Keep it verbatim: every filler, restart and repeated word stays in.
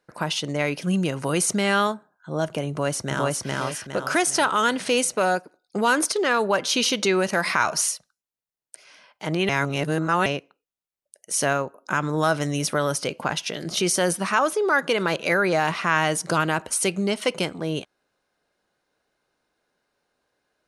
question there. You can leave me a voicemail. I love getting voicemails. Voicemails. voicemails. But Krista on Facebook wants to know what she should do with her house. And you know, so I'm loving these real estate questions. She says, the housing market in my area has gone up significantly.